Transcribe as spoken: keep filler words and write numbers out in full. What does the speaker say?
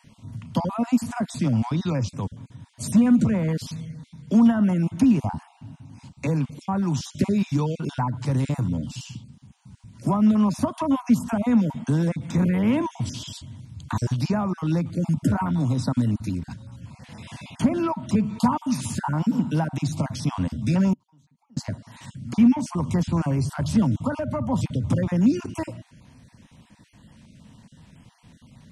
Toda distracción, oído esto, siempre es una mentira, el cual usted y yo la creemos. Cuando nosotros nos distraemos, le creemos al diablo, le compramos esa mentira. ¿Qué es lo que causan las distracciones? Vienen consecuencias. Vimos lo que es una distracción. ¿Cuál es el propósito? Prevenirte